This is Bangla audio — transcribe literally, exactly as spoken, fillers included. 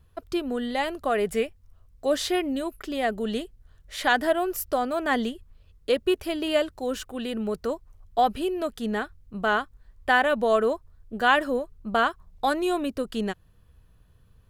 প্রস্তাবটি মূল্যায়ন করে যে কোষের নিউক্লিয়াগুলি সাধারণ স্তননালী এপিথেলিয়াল কোষগুলির মতো অভিন্ন কিনা বা তারা বড়, গাঢ় বা অনিয়মিত কিনা।